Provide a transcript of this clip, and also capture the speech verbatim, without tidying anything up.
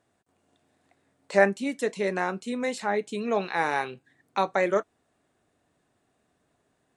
แทนที่จะเทน้ำที่ไม่ใช้ทิ้งลงอ่างเอาไปรด